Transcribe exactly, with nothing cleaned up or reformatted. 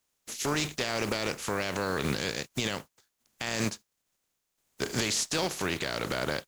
freaked out about it forever, and, uh, you know, and th- they still freak out about it.